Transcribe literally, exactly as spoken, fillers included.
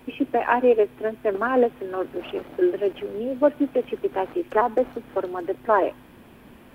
și pe arii restrânse, mai ales în nordul și estul regiunii, vor fi precipitații slabe sub formă de ploaie.